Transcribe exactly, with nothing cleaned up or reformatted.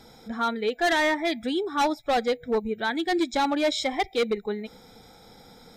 धाम लेकर आया है ड्रीम हाउस प्रोजेक्ट, वो भी रानीगंज जामुड़िया शहर के बिल्कुल नहीं।